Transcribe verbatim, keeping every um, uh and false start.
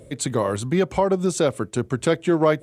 Cigars, be a part of this effort to protect your right